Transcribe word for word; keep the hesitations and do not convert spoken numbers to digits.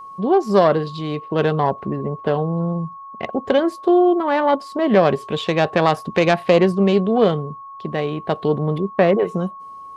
duas horas de Florianópolis, então é, o trânsito não é lá dos melhores para chegar até lá, se tu pegar férias do meio do ano, que daí tá todo mundo de férias, né?